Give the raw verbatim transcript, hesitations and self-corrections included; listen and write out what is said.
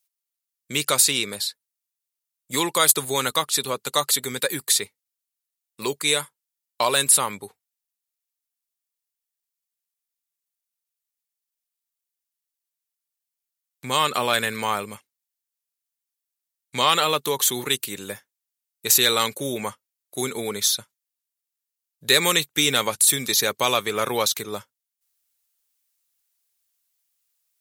Mika Siimes. Julkaistu vuonna kaksituhattakaksikymmentäyksi. Lukija Alen Sambu. Maanalainen maailma. Maan alla tuoksuu rikille, ja siellä on kuuma kuin uunissa. Demonit piinavat syntisiä palavilla ruoskilla.